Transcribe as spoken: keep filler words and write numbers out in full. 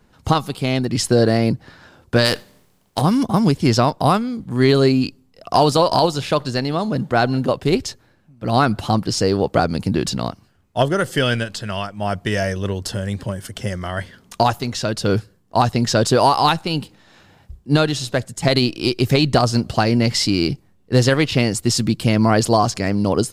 Pumped for Cam that he's thirteen. But I'm I'm with you. So I'm really I was I was as shocked as anyone when Bradman got picked, but I'm pumped to see what Bradman can do tonight. I've got a feeling that tonight might be a little turning point for Cam Murray. I think so too. I think so too. I, I think, no disrespect to Teddy, if he doesn't play next year, there's every chance this would be Cam Murray's last game, not as